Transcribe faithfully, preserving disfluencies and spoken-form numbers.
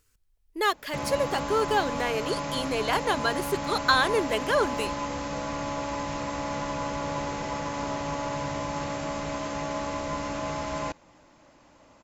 నా ఖర్చులు తక్కువగా ఉన్నాయని ఈ నెల నా మనసుకు ఆనందంగా ఉంది.